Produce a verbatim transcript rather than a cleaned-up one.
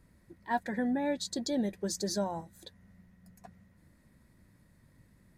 after her marriage to Dimit was dissolved.